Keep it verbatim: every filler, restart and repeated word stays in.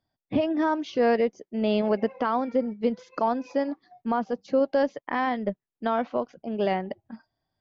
Hingham shared its name with towns in Wisconsin, Massachusetts, and Norfolk, England.